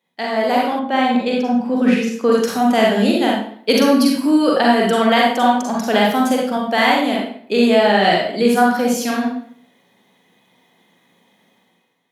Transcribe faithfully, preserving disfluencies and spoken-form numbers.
Euh, la campagne est en cours jusqu'au trente avril. Et donc, du coup, euh, dans l'attente entre la fin de cette campagne et euh, les impressions